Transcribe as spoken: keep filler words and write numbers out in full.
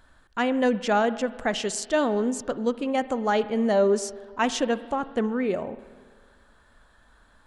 I am no judge of precious stones, but looking at the light in those, I should have thought them real.